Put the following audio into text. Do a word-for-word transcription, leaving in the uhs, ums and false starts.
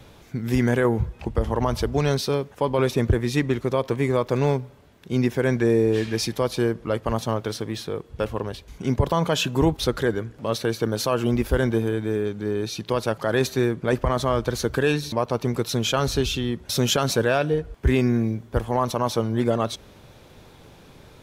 Vii mereu cu performanțe bune, însă fotbalul este imprevizibil, câteodată vii, câteodată nu. Indiferent de, de situație, la echipa națională trebuie să vii să performezi. Important ca și grup să credem. Asta este mesajul, indiferent de, de, de situația care este. La echipa națională trebuie să crezi, atâta timp cât sunt șanse și sunt șanse reale prin performanța noastră în Liga Națională.